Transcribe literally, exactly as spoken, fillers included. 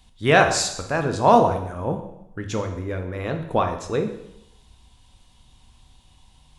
"Yes, but that is all I know," rejoined the young man quietly.